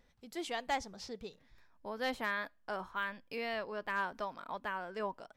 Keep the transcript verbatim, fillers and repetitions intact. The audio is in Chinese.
你最喜欢戴什么饰品？我最喜欢耳环，因为我有打耳洞嘛，我打了六个，